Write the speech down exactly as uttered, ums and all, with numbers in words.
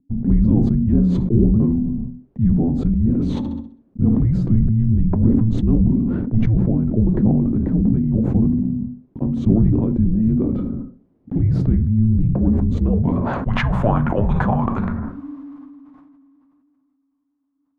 Please answer yes or no. You've answered yes. Now please state the unique reference number which you'll find on the card accompanying your phone. I'm sorry, I didn't hear that. Please state the unique reference number which you'll find on the card.